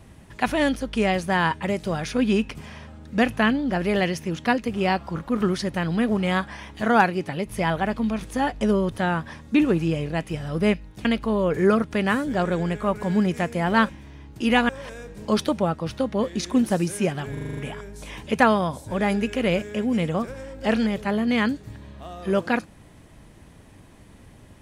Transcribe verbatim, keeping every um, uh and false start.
Kafe Antzokia ez da aretoa soilik, bertan Gabriel Aresti Euskaltegia, Kurkur Luzetan Umegunea, Erro Argitaletzea, Algara Konpartza edo eta Bilbo Hiria irratia daude. Haneko lorpena gaur eguneko komunitatea da, iragan oztopoak oztopo hizkuntza bizia da gurea. Eta oraindik ere egunero erne eta lanean lokart